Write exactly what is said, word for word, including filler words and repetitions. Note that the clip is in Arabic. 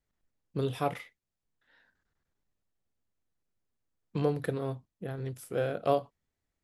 من الحر. ممكن اه يعني في اه